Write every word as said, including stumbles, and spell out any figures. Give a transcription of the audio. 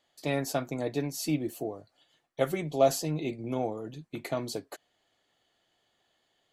understand something I didn't see before. Every blessing ignored becomes a